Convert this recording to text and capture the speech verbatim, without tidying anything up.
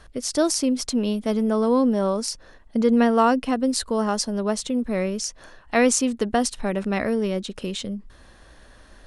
It still seems to me that in the Lowell Mills, and in my log cabin schoolhouse on the western prairies, I received the best part of my early education.